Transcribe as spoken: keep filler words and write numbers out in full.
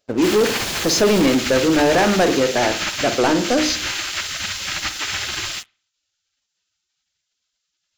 herbívor que s'alimenta d'una gran varietat de plantes